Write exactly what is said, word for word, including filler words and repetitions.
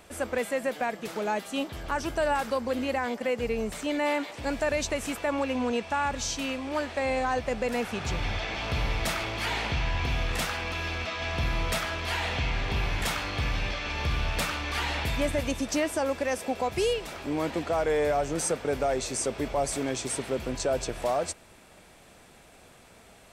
Să preseze pe articulații, ajută la dobândirea încrederii în sine, întărește sistemul imunitar și multe alte beneficii. Este dificil să lucrezi cu copii? În momentul în care ajungi să predai și să pui pasiune și suflet în ceea ce faci,